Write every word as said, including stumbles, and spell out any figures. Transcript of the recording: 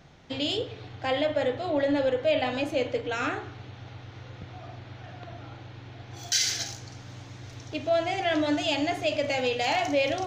நெல்லி, கடலைப்பருப்பு, உளுந்தம்பருப்பு எல்லாமே சேர்த்துக்கலாம். இப்போ வந்து இதில் நம்ம வந்து எண்ணெய் சேர்க்க தேவையில்லை, வெறும்